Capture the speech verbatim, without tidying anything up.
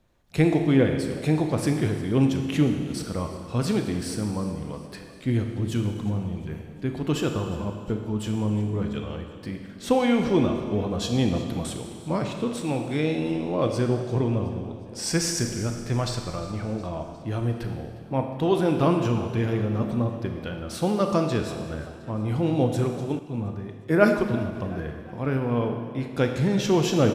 建国以来ですよ。建国はせんきゅうひゃくよんじゅうきゅうねんですから、初めてせんまんにん割ってきゅうひゃくごじゅうろくまんにんで、で今年は多分はっぴゃくごじゅうまんにんぐらいじゃないっていう、そういうふうなお話になってますよ。まあ一つの原因はゼロコロナをせっせとやってましたから、日本がやめても、まあ、当然男女の出会いがなくなってみたいな、そんな感じですよね。まあ、日本もゼロコロナでえらいことになったんで、あれは一回検証しない